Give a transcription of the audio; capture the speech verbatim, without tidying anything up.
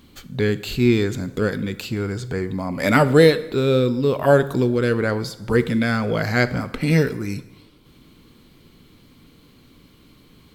their kids and threatened to kill this baby mama. And I read the little article or whatever that was breaking down what happened. Apparently,